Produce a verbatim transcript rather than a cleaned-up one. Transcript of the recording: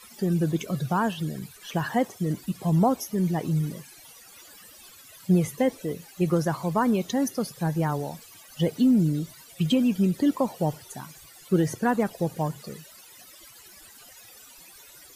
tym, by być odważnym, szlachetnym i pomocnym dla innych. Niestety jego zachowanie często sprawiało, że inni widzieli w nim tylko chłopca, który sprawia kłopoty.